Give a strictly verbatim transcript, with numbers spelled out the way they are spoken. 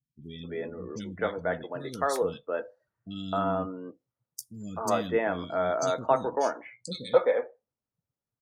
and we're jumping back to Wendy Carlos, but um, oh damn, uh, uh, Clockwork Orange. Okay. okay.